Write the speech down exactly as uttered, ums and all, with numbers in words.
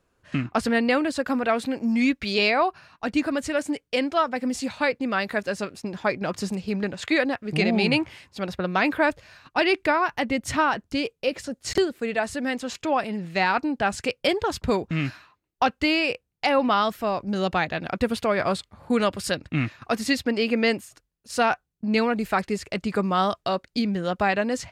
Mm. Og som jeg nævnte, så kommer der også sådan nye bjerge, og de kommer til at sådan ændre, hvad kan man sige, højden i Minecraft, altså sådan højden op til sådan himlen og skyerne, hvilket uh. er mening, hvis man har spillet Minecraft. Og det gør, at det tager det ekstra tid, fordi der er simpelthen så stor en verden, der skal ændres på. Mm. Og det er jo meget for medarbejderne, og det forstår jeg også hundrede procent. Mm. Og til sidst, men ikke mindst, så nævner de faktisk, at de går meget op i medarbejdernes